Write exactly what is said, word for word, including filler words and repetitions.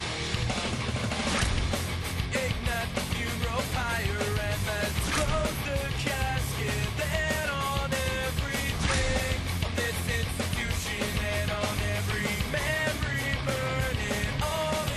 Ignite the funeral pyre and let's close the casket then on everything on this institution and on every memory burning all